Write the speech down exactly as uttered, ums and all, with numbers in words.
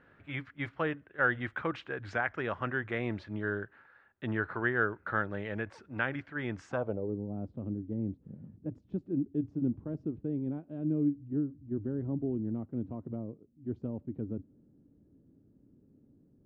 you've you've played or you've coached exactly one hundred games in your in your career currently, and it's ninety-three and seven over the last one hundred games. That's just an, it's an impressive thing, and I, I know you're you're very humble, and you're not going to talk about yourself because that's